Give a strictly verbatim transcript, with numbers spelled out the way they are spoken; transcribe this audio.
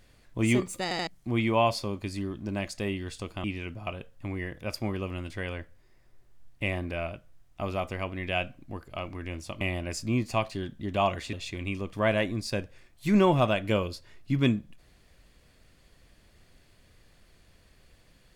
well, you, since then. Well, you also, because you the next day you were still kind of heated about it, and we were that's when we were living in the trailer, and uh, I was out there helping your dad work. Uh, we were doing something, and I said, "You need to talk to your, your daughter." She you, and he looked right at you and said, "You know how that goes. You've been."